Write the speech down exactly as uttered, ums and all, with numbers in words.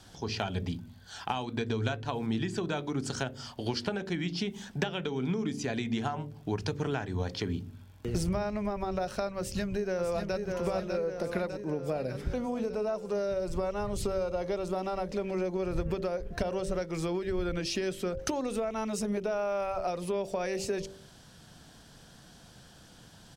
خوشاله دي او د دولت او ملي سوداګرو څخه غوښتنه کوي چې دغه ډول نورې سیالۍ دي هم ورته پر لارې واچوي. زما نوم امان الله خان مسلم دی د وحدت فوټبال تکړه لوبغاړی. مې ویل دا خو د ځوانانو سره د اگر ځوانان اکله موږ ګوره د بد کارو سره ګرځولي و د نشې سره ټولو ځوانانو سره مې دا ارزو خواهش